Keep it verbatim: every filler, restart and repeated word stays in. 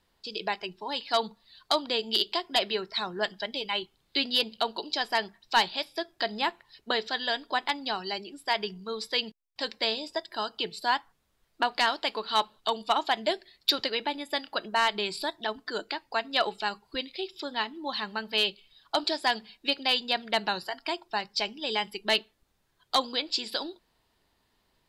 trên địa bàn thành phố hay không. Ông đề nghị các đại biểu thảo luận vấn đề này. Tuy nhiên, ông cũng cho rằng phải hết sức cân nhắc, bởi phần lớn quán ăn nhỏ là những gia đình mưu sinh, thực tế rất khó kiểm soát. Báo cáo tại cuộc họp, ông Võ Văn Đức, Chủ tịch Ủy ban nhân dân quận ba đề xuất đóng cửa các quán nhậu và khuyến khích phương án mua hàng mang về. Ông cho rằng việc này nhằm đảm bảo giãn cách và tránh lây lan dịch bệnh. Ông Nguyễn Chí Dũng,